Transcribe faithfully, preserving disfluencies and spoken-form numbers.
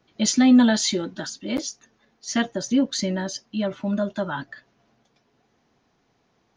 És la inhalació d'asbest, certes dioxines i el fum del tabac.